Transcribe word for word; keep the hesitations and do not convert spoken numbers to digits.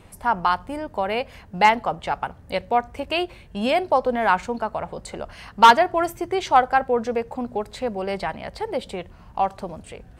ব্যবস্থা বাতিল করে ব্যাংক অব জাপান। এরপর থেকেই ইয়েন পতনের আশঙ্কা করা হচ্ছিল। বাজার পরিস্থিতি সরকার পর্যবেক্ষণ করছে বলে জানিয়েছেন দেশটির অর্থমন্ত্রী।